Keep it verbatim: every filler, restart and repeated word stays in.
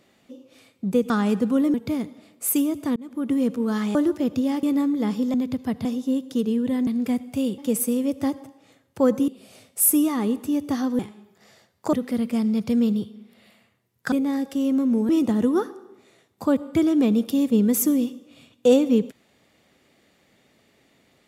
දෙ ආයද බොලමට සිය තන පුඩු එපුවාය. පොළු පැටියාගේ නම් ලහිලනට පටහියේ කිරියුරන් ගත්තේ. කෙසේ වෙතත් පොදි සිය අයිතිය තහවුර කොටු කරගන්නට මෙනි. කදනාගේම මුවේ දරුවා කොට්ටල මැණිකේ විමසුවේ ඒ විප